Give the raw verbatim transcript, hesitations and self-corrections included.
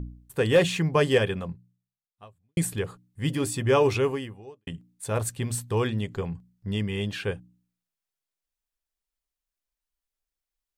настоящим боярином, а в мыслях видел себя уже воеводой, царским стольником, не меньше.